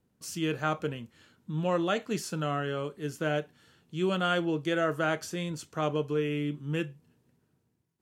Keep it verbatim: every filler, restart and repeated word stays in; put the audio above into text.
see it happening. More likely scenario is that you and I will get our vaccines probably mid